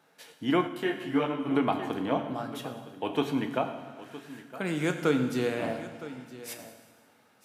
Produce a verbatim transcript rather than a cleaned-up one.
이렇게 비교하는 분들 많거든요. 많죠. 어떻습니까? 어떻습니까? 그래 이것도 이제